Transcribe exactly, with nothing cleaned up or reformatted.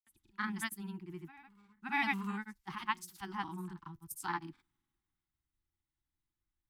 and wrestling with wherever the hat fell out on the outside.